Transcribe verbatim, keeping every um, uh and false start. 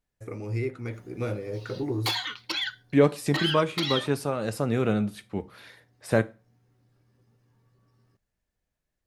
pra morrer, como é que. Mano, é cabuloso. Pior que sempre bate, bate essa, essa neura, né? Do tipo, será